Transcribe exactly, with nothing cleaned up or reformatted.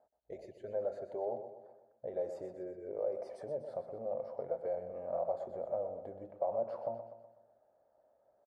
exceptionnel à sept euros. Il a essayé de... Ouais, exceptionnel tout simplement. Je crois qu'il a fait un ratio de un ou deux buts par match, je crois.